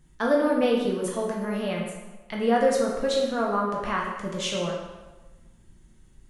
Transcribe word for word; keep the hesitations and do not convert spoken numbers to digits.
Eleanor Mayhew was holding her hands, and the others were pushing her along the path to the shore.